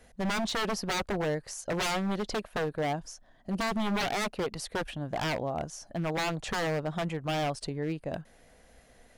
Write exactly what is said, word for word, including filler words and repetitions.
The men showed us about the works, allowing me to take photographs, and gave me a more accurate description of the outlaws and the long trail of a hundred miles to Eureka.